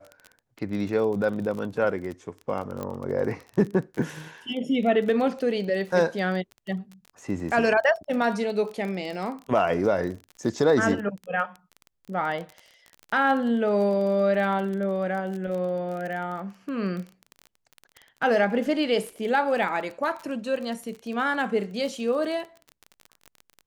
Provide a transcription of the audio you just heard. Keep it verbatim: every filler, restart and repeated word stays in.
che ti dice oh dammi da mangiare che c'ho fame, no? Magari. Sì, sì, farebbe molto ridere Eh, effettivamente. sì, sì, sì. Allora, adesso immagino tocchi a me, no? Vai, vai. Se ce l'hai, sì. Allora, vai. Allora, allora, allora. Hmm. Allora, preferiresti lavorare quattro giorni a settimana per dieci ore